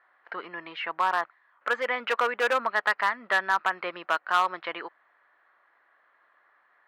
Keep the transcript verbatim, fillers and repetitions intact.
Indonesia Barat. Presiden Joko Widodo mengatakan dana pandemi bakal menjadi